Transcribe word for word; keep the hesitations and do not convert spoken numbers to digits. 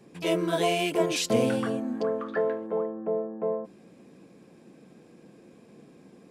im Regen stehen.